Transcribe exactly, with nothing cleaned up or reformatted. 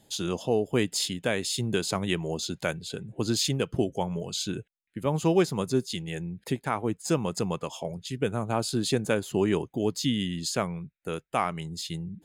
时候会期待新的商业模式诞生，或是新的曝光模式。比方说为什么这几年 TikTok 会这么这么的红，基本上它是现在所有国际上的大明星